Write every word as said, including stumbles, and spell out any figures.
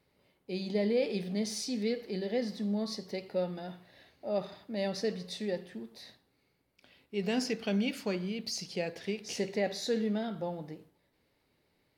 Et il allait et venait si vite, et le reste du mois, c'était comme, oh, mais on s'habitue à tout. Et dans ces premiers foyers psychiatriques... C'était absolument bondé.